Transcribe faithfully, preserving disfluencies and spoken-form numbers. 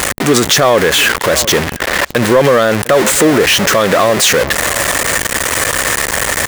It was a childish question, and Romoran felt foolish in trying to answer it.